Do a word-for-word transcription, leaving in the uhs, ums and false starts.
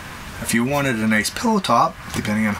If you wanted a nice pillow top, depending on